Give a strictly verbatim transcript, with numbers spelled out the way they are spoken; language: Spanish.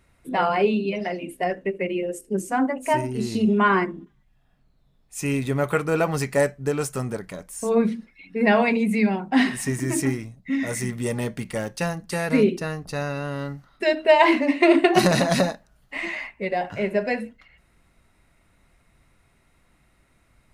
Estaba ahí en la lista de preferidos. Los Thundercats y Sí. He-Man. Sí, yo me acuerdo de la música de, de los Thundercats. Uy, era buenísima. Sí, sí, sí. Así bien épica. Chan, charan, Sí, chan, chan. total. Era esa, pues,